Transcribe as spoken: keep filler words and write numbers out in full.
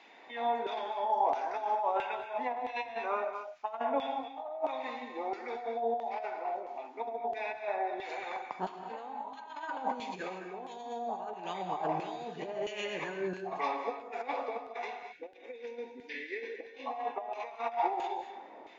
Yolo, allo, allo, viene, allo, yolo, allo, allo, viene, allo, yolo, allo, allo, viene.